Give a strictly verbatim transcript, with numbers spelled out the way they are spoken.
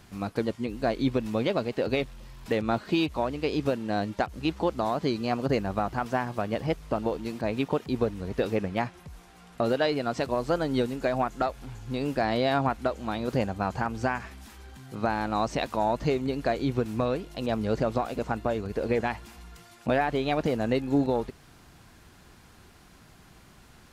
mà cập nhật những cái event mới nhất vào cái tựa game, để mà khi có những cái event uh, tặng gift code đó thì anh em có thể là vào tham gia và nhận hết toàn bộ những cái gift code event của cái tựa game này nha. Ở dưới đây thì nó sẽ có rất là nhiều những cái hoạt động, những cái hoạt động mà anh có thể là vào tham gia, và nó sẽ có thêm những cái event mới. Anh em nhớ theo dõi cái fanpage của cái tựa game này. Ngoài ra thì anh em có thể là lên Google